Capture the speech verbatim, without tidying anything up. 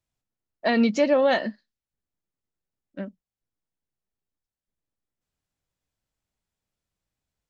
嗯，你接着问。嗯